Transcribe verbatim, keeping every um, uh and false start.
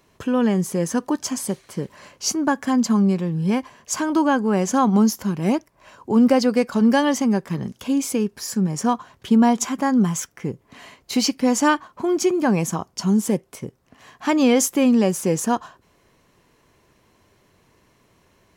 플로렌스에서 꽃차 세트, 신박한 정리를 위해 상도 가구에서 몬스터렉, 온 가족의 건강을 생각하는 K-세이프 숨에서 비말 차단 마스크, 주식회사 홍진경에서 전 세트, 한일 스테인레스에서